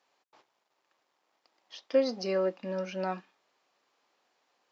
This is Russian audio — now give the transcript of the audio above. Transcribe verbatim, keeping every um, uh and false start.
что сделать нужно